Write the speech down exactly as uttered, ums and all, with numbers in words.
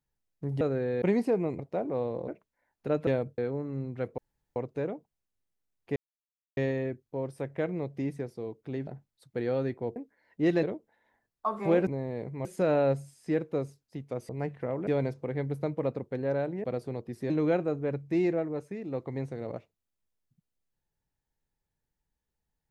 Ya de Primicia no mortal o trata de un reportero que por sacar noticias o clip a su periódico y el héroe Ok. fuerzan eh, esas ciertas situaciones, Nightcrawler, por ejemplo, están por atropellar a alguien para su noticia. En lugar de advertir o algo así, lo comienza a grabar.